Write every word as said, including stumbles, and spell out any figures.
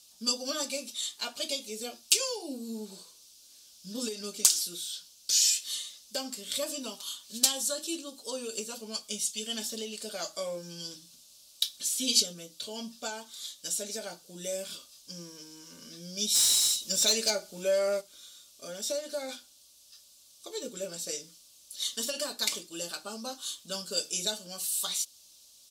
Mais comment après quelques heures, nous les nous donc revenons. Nazaki look oyo est vraiment inspiré dans celle là euh, si je me trompe pas dans celle là couleur miss dans celle là couleur dans celle là combien de couleurs dans celle dans celle là quatre couleurs à pamba donc ils ont vraiment facile